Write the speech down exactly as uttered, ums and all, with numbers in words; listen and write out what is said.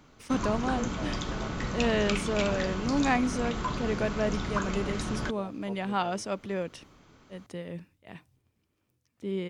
for dommeren. Øh, så øh, nogle gange så kan det godt være, at de giver mig lidt ekstra stor, men jeg har også oplevet, at øh, ja, det,